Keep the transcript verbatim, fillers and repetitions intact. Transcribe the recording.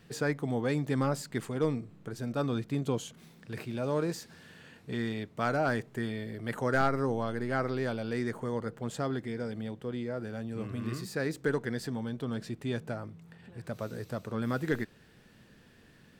Hay como veinte más que fueron presentando distintos legisladores eh, para este, mejorar o agregarle a la ley de juego responsable, que era de mi autoría del año dos mil dieciséis, uh-huh. pero que en ese momento no existía esta, esta, esta problemática que